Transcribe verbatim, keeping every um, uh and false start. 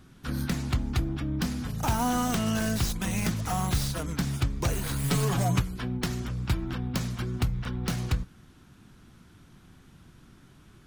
Alles met asem buig vir hom.